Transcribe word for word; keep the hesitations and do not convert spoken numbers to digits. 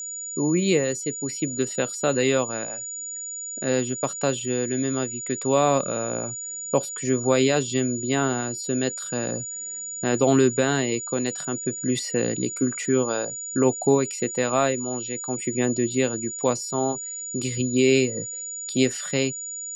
Oui, heu, c'est possible de faire ça. D'ailleurs, heu heu, je partage, heu, le même avis que toi. Heu, lorsque je voyage, j'aime bien, heu, se mettre, heu heu, dans le bain et connaître un peu plus, heu, les cultures, heu, locaux et cetera et manger, comme tu viens de dire, du poisson grillé, heu, qui est frais.